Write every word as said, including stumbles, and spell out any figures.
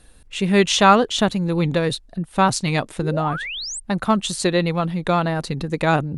She heard Charlotte shutting the windows and fastening up for the night, unconscious that anyone had gone out into the garden.